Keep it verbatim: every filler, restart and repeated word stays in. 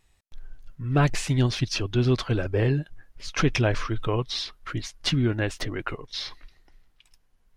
Mack signe ensuite sur deux autres labels, Street Life Records puis Stereo Nasty Records.